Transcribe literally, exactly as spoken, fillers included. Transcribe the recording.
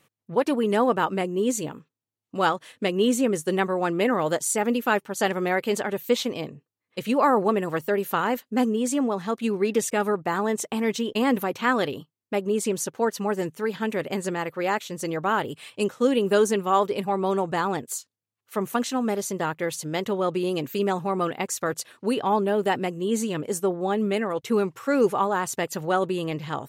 What do we know about magnesium? Well, magnesium is the number one mineral that seventy-five percent of Americans are deficient in. If you are a woman over thirty-five, magnesium will help you rediscover balance, energy, and vitality. Magnesium supports more than three hundred enzymatic reactions in your body, including those involved in hormonal balance. From functional medicine doctors to mental well-being and female hormone experts, we all know that magnesium is the one mineral to improve all aspects of well-being and health.